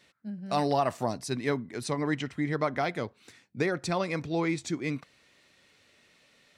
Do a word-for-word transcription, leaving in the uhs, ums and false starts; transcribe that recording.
mm-hmm. on a lot of fronts. And, you know, so I'm going to read your tweet here about Geico. They are telling employees to in-